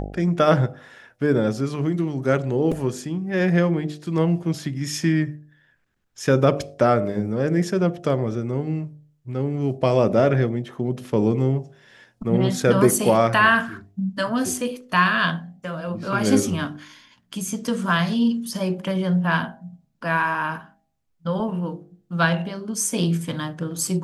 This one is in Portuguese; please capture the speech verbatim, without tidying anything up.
tentar ver, né? Às vezes o ruim do lugar novo, assim, é realmente tu não conseguir se, se adaptar, né? Não é nem se adaptar, mas é não, não o paladar, realmente, como tu falou, não, não Né? se Não adequar acertar, àquilo. não Sim, acertar. Então, eu, eu isso acho assim, mesmo. ó, que se tu vai sair pra jantar num lugar novo, vai pelo safe, né? Pelo seguro.